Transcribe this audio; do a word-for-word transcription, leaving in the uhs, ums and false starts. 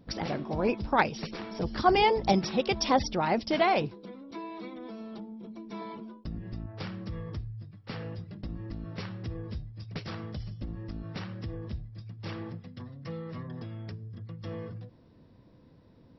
at a great price. So come in and take a test drive today.